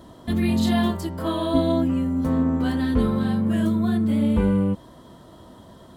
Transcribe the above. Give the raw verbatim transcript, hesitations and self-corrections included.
I'd reach out to call you, but I know I will one day.